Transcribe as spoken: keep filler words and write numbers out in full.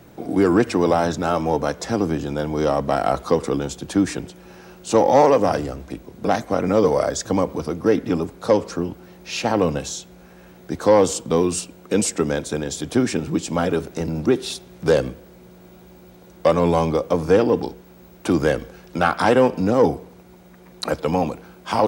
We are ritualized now more by television than we are by our cultural institutions. So all of our young people, black, white, and otherwise, come up with a great deal of cultural shallowness because those instruments and institutions which might have enriched them are no longer available to them. Now, I don't know at the moment how